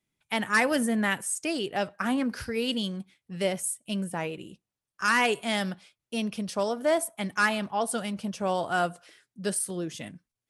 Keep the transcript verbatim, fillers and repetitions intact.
And I was in that state of, I am creating this anxiety. I am in control of this. And I am also in control of the solution.